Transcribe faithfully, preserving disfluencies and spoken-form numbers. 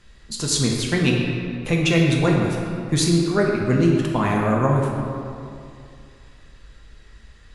Mister Smith's ringing came James Weymouth, who seemed greatly relieved by our arrival.